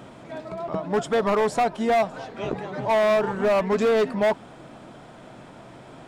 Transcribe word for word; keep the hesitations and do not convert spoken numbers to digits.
मुझ पे भरोसा किया और मुझे एक मौका